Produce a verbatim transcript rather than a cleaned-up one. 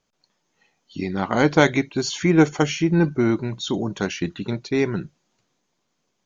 Je nach Alter gibt es viele verschiedene Bögen zu unterschiedlichen Themen.